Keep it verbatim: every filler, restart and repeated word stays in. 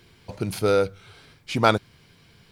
and for humanity.